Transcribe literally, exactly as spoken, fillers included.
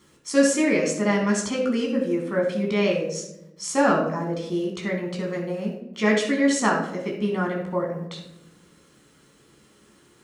so serious that I must take leave of you for a few days. So, added he, turning to Renée, judge for yourself if it be not important.